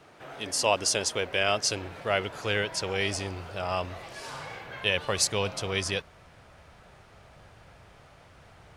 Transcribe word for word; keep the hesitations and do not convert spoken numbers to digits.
Inside the centre square bounce and were able to clear it too easy and um, yeah, probably scored too easy.